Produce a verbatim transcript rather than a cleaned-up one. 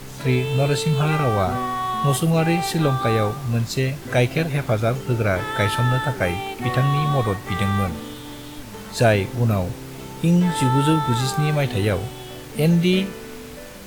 श्री नरसिम्हा रावआ नसुङारि श्रीलंकायाव मोनसे गाइखेर हेफाजाब होग्रा गायसननो थाखाय बिथांनि मदद बिदोंमोन, जाय उनाव इं जिगुजौ गुजिस्नि मायथाइयाव एन डि